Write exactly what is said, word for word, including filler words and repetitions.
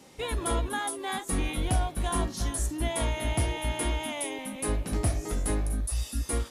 Dream of madness in your consciousness.